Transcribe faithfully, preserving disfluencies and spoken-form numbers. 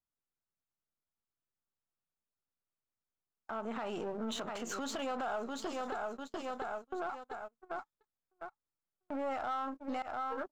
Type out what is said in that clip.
اه دي حقيقي، مش بتحسوش رياضة أوي، مش رياضة أوي، مش رياضة أوي، مش رياضة أوي. لا اه لا اه